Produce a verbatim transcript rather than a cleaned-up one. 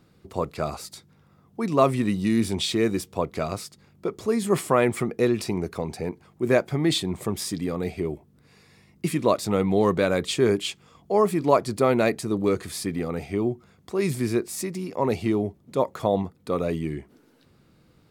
podcast. We'd love you to use and share this podcast, but please refrain from editing the content without permission from City on a Hill. If you'd like to know more about our church, or if you'd like to donate to the work of City on a Hill, please visit city on a hill dot com dot a u.